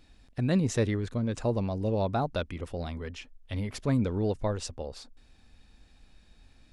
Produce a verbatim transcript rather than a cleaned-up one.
And then he said he was going to tell them a little about that beautiful language, and he explained the rule of participles.